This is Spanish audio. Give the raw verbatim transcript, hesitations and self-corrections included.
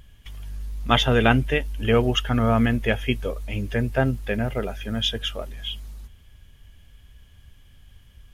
Más adelante, Leo busca nuevamente a Fito e intentan tener relaciones sexuales.